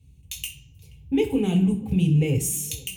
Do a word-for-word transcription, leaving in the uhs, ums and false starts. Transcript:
make una look me less.